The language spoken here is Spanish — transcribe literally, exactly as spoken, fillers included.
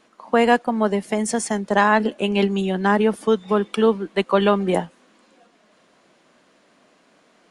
Juega como defensa central en el Millonarios Fútbol Club de Colombia.